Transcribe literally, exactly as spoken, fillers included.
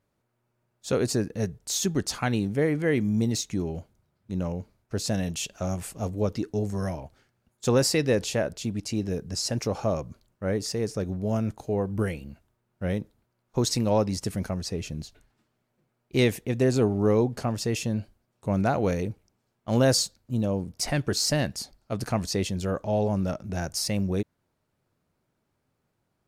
So it's a, a super tiny, very, very minuscule, you know, percentage of, of what the overall. So let's say that ChatGPT, the, the central hub, right? Say it's like one core brain, right? Hosting all of these different conversations. If if there's a rogue conversation going that way, unless, you know, ten percent of the conversations are all on the that same wave,